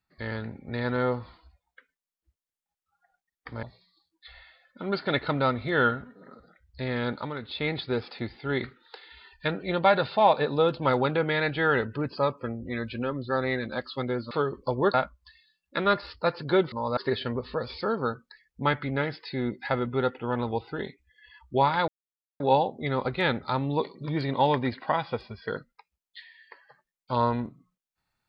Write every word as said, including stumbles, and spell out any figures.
and nano. My, I'm just going to come down here and I'm going to change this to three. And you know, by default, it loads my window manager and it boots up, and you know, GNOME's running and X Windows for a work app, and that's that's good for all that station. But for a server, it might be nice to have it boot up to run level three. Why? Well, you know, again, I'm lo using all of these processes here. Um,